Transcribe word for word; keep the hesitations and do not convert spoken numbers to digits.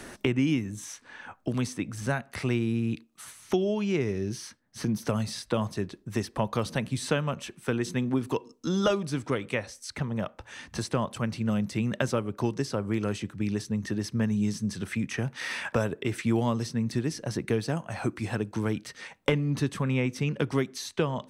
It is almost exactly four years since I started this podcast. Thank you so much for listening. We've got loads of great guests coming up to start twenty nineteen. As I record this, I realise you could be listening to this many years into the future. But if you are listening to this as it goes out, I hope you had a great end to twenty eighteen, a great start